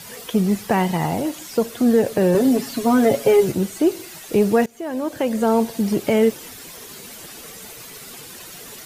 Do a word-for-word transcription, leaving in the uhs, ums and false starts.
qui disparaissent, surtout le E, mais souvent le L aussi. Et voici un autre exemple du L.